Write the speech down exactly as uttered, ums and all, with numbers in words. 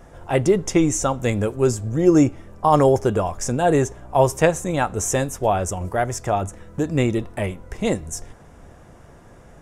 I did tease something that was really unorthodox, and that is I was testing out the sense wires on graphics cards that needed eight pins.